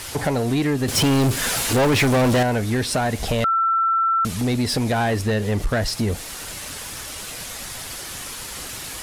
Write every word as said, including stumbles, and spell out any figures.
kind of leader of the team. What was your rundown of your side of camp? Maybe some guys that impressed you.